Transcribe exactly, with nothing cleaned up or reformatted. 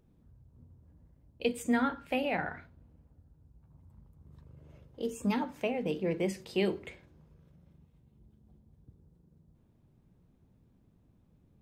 It's not fair. It's not fair that you're this cute.